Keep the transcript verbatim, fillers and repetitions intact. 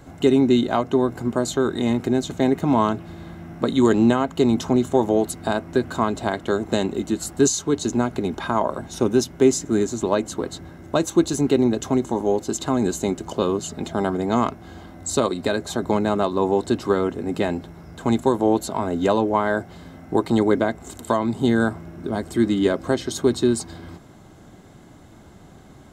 getting the outdoor compressor and condenser fan to come on, but you are not getting twenty-four volts at the contactor, then it just, this switch is not getting power. So this basically this is a light switch. Light switch isn't getting that twenty-four volts, it's telling this thing to close and turn everything on. So you got to start going down that low voltage road, and again, twenty-four volts on a yellow wire, working your way back from here, back through the uh, pressure switches,